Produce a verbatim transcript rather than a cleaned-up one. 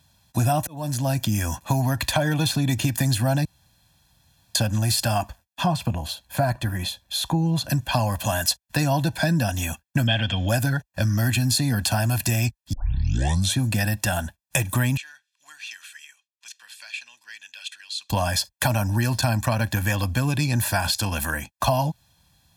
Without the ones like you, who work tirelessly to keep things running, suddenly stop. Hospitals, factories, schools, and power plants, they all depend on you. No matter the weather, emergency, or time of day, you're the ones who get it done. At Grainger, we're here for you. With professional-grade industrial supplies, count on real-time product availability and fast delivery. Call